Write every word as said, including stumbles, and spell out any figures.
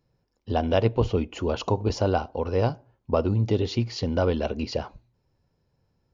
Landare pozoitsu askok bezala, ordea, badu interesik sendabelar gisa.